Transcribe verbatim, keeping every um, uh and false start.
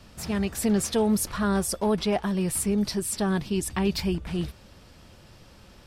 Yannick Sinner storms past Auger Aliassime to start his A T P